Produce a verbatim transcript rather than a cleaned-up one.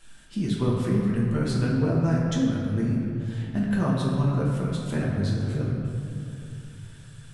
He is well favoured in person and well liked too, I believe, and comes of one of the first families in the village.